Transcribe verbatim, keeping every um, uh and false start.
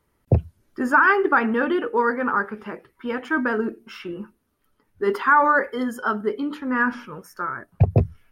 Designed by noted Oregon architect Pietro Belluschi, the tower is of the International style.